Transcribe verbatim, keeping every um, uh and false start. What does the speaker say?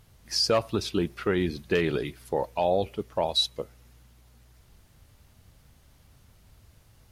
Selflessly prays daily for all to prosper.